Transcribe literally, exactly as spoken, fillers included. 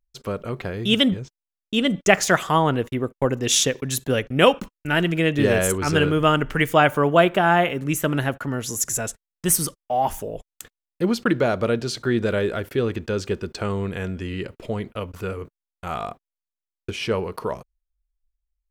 but okay. Even yes. even Dexter Holland, if he recorded this shit, would just be like, nope, not even going to do yeah, this. I'm going to move on to Pretty Fly for a White Guy. At least I'm going to have commercial success. This was awful. It was pretty bad, but I disagree that I, I feel like it does get the tone and the point of the uh, the show across.